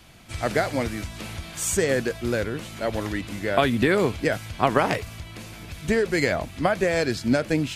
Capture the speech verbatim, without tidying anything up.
I've got one of these said letters I want to read to you guys. Oh, you do? Yeah. All right. Dear Big Al, my dad is nothing